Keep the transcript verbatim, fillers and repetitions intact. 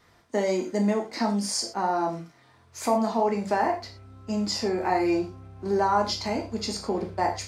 The, the milk comes um, from the holding vat into a large tank, which is called a batch